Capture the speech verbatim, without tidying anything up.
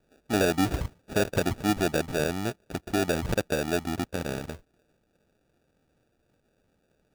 Gladys cerca rifugio da Jen e chiede al fratello di riparare.